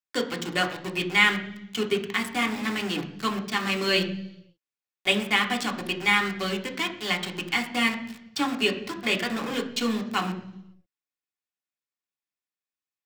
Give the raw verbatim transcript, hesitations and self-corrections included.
cực và chủ động của Việt Nam, Chủ tịch a sê an năm hai nghìn không trăm hai mươi. Đánh giá vai trò của Việt Nam với tư cách là Chủ tịch a sê an trong việc thúc đẩy các nỗ lực chung phòng